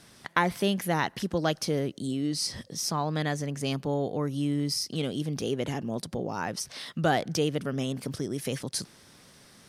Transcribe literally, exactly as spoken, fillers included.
I think that people like to use Solomon as an example, or use, you know, even David had multiple wives, but David remained completely faithful to